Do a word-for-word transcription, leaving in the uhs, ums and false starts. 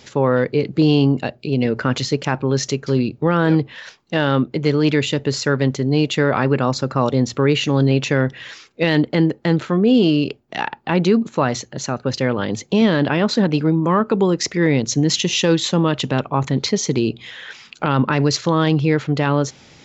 for it being, uh, you know, consciously capitalistically run. Yeah. Um, the leadership is servant in nature. I would also call it inspirational in nature. And and and for me, I do fly Southwest Airlines. And I also had the remarkable experience, and this just shows so much about authenticity. Um, I was flying here from Dallas